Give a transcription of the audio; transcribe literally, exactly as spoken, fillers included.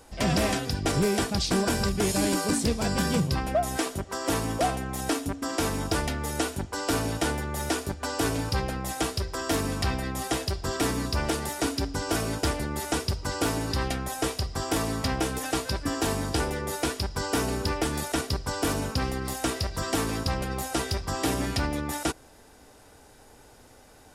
É ré, veio cachorro primeira e você vai pedir.